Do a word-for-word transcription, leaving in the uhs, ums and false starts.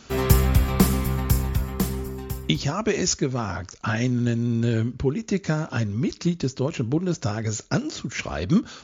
Ich habe es gewagt, einen äh, Politiker, ein Mitglied des Deutschen Bundestages anzuschreiben